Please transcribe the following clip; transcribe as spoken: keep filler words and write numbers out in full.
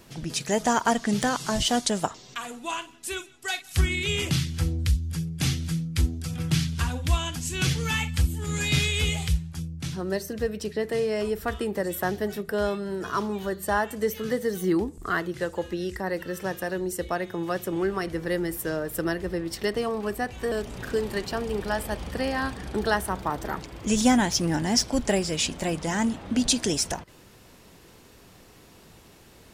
Bicicleta ar cânta așa ceva. I want to break free. I want to break free. Mersul pe bicicletă e, e foarte interesant pentru că am învățat destul de târziu, adică copiii care cresc la țară mi se pare că învață mult mai devreme să, să meargă pe bicicletă. Eu am învățat când treceam din clasa a treia în clasa a patra. Liliana Simionescu, treizeci și trei de ani, biciclistă.